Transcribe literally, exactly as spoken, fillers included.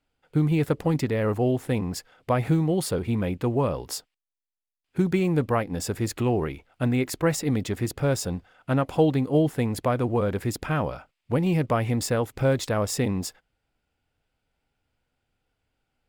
whom he hath appointed heir of all things, by whom also he made the worlds. Who being the brightness of his glory, and the express image of his person, and upholding all things by the word of his power, when he had by himself purged our sins,